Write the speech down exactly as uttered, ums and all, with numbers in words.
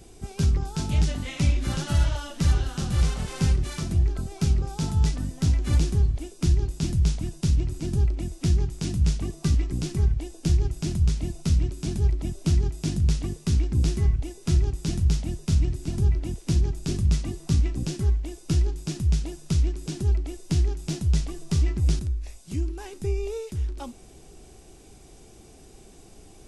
You might be a